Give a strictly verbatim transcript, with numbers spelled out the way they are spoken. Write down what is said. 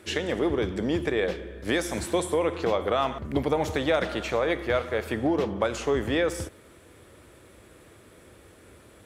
Решение выбрать Дмитрия весом сто сорок килограмм. Ну, потому что яркий человек, яркая фигура, большой вес.